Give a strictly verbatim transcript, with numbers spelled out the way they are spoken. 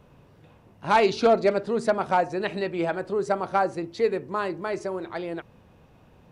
هاي الشورجة متروسة مخازن، احنا بيها متروسة مخازن كذب، ما ما يسوون علينا.